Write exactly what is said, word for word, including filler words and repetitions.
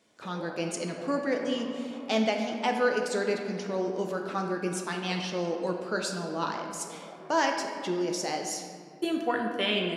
congregants inappropriately, and that he ever exerted control over congregants' financial or personal lives. But, Julia says, the important thing